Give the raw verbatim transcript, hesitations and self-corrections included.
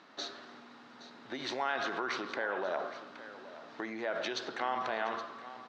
these lines are virtually parallel, where you have just the compound